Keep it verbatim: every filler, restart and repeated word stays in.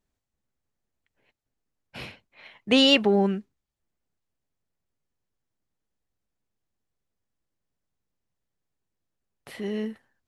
리본. 드.